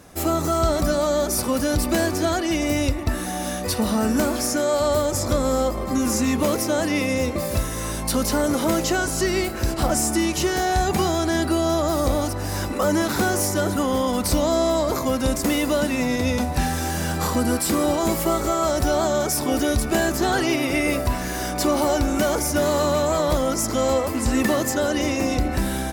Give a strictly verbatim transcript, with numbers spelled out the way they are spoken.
فقط از خودت بهتری، تو هر لحظه از قبل زیباتری، تو تنها کسی هستی که با نگات من خسته رو تو خودت میبری. خودت تو فقط از خودت بهتری، تو هر لحظه از قبل زیباتری،